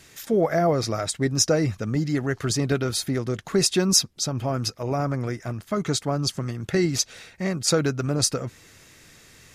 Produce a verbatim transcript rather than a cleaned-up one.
Four hours last Wednesday, the media representatives fielded questions, sometimes alarmingly unfocused ones from M Ps, and so did the Minister of